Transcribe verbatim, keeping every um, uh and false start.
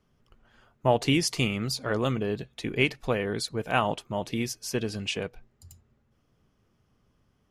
Maltese teams are limited to eight players without Maltese citizenship.